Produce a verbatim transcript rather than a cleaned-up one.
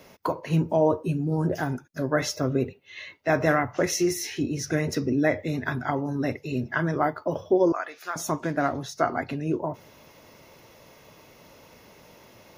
got him all immune and the rest of it, that there are places he is going to be let in and I won't let in. I mean, like a whole lot. It's not something that I will start like, you know, you off